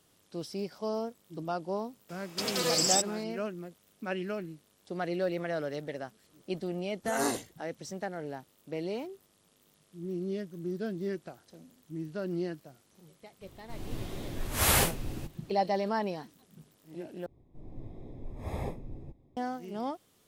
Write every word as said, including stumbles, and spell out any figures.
tus hijos, don Paco, Paco y bailarme. Marilol, Mariloli. Tu Mariloli, María Dolores, es verdad. Y tus nietas, a ver, preséntanosla. Belén. Mi nieta, mis dos nietas, sí. mis dos nietas. Que están aquí. Y las de Alemania. Lo, lo... ¿No?